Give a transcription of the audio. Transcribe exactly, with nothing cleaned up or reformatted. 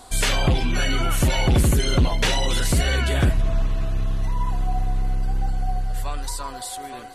So many will fall, feeling my balls, I say again. I found this song in Sweden.